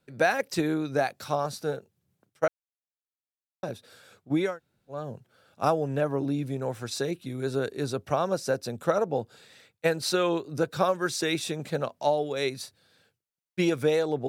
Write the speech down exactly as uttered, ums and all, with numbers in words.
back to that constant lives. We are not alone. I will never leave you nor forsake you is a is a promise that's incredible. And so the conversation can always be available